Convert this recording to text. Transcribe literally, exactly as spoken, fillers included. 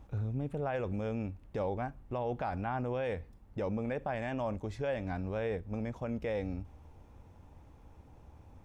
เออไม่เป็นไรหรอกมึงเดี๋ยวนะรอโอกาสหน้าด้วยเดี๋ยวมึงได้ไปแน่นอนกูเชื่ออย่างนั้นเว้ยมึงเป็นคนเก่ง